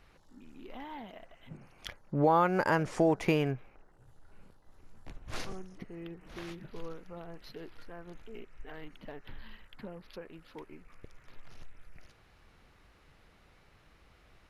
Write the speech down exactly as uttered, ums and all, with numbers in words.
Yeah. One and fourteen. One, two, three, four, five, six, seven, eight, nine, ten, twelve, thirteen, fourteen.